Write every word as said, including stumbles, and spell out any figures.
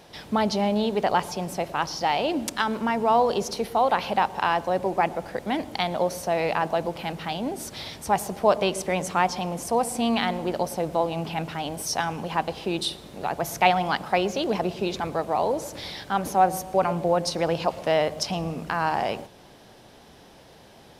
My journey with Atlassian so far today, um, my role is twofold. I head up uh, global grad recruitment and also uh, global campaigns. So I support the experienced hire team with sourcing and with also volume campaigns. Um, we have a huge, like we're scaling like crazy. We have a huge number of roles. Um, so I was brought on board to really help the team uh,